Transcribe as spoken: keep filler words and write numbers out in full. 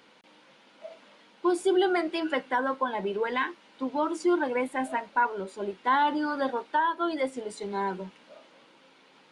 Posiblemente infectado con la viruela, Tiburcio regresa a San Pablo solitario, derrotado y desilusionado.